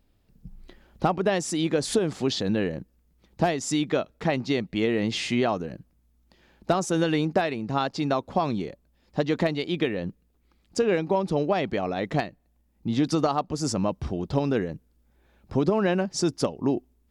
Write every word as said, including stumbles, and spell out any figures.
他不但是一个顺服神的人，他也是一个看见别人需要的人。当神的灵带领他进到旷野，他就看见一个人，这个人光从外表来看，你就知道他不是什么普通的人。普通人呢是走路，